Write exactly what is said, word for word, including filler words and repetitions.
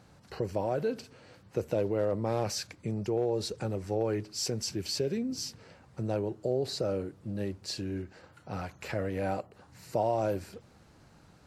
provided that they wear a mask indoors and avoid sensitive settings, and they will also need to uh, carry out five